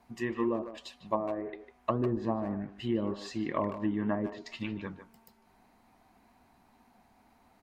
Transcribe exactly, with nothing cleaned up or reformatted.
developed by Alizyme P L C of the United Kingdom.